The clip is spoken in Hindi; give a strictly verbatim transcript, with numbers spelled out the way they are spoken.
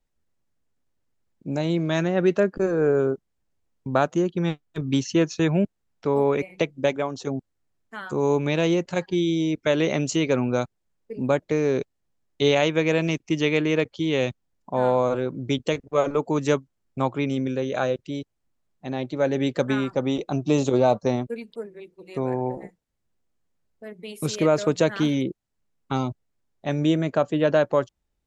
नहीं, मैंने अभी तक अ, बात यह है कि मैं बी सी ए से हूँ, तो ओके। एक टेक बैकग्राउंड से हूँ। हाँ। तो मेरा ये था कि पहले एम सी ए करूँगा, बिल्कुल। बट ए आई वगैरह ने इतनी जगह ले रखी है, हाँ। और बी टेक वालों को जब नौकरी नहीं मिल रही, आई I T N I T वाले भी कभी हाँ। कभी अनप्लेस्ड हो जाते हैं। बिल्कुल बिल्कुल, ये बात तो है। पर उसके बी सी ए बाद तो सोचा हाँ। कि हाँ, एम बी ए में काफ़ी ज़्यादा